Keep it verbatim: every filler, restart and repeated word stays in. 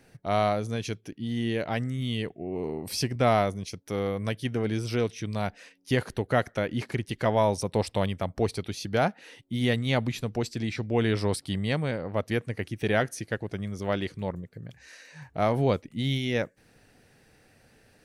А, значит, и они о, всегда, значит, накидывали с желчью на тех, кто как-то их критиковал за то, что они там постят у себя, и они обычно постили еще более жесткие мемы в ответ на какие-то реакции, как вот они называли их нормиками. А, вот, и...